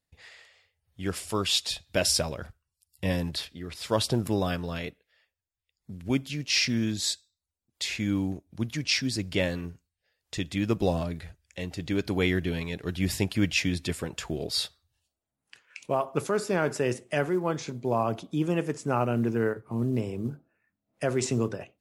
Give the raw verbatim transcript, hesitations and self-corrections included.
your first bestseller and you're thrust into the limelight, would you choose to, would you choose again to do the blog and to do it the way you're doing it, or do you think you would choose different tools? Well, the first thing I would say is everyone should blog, even if it's not under their own name, every single day.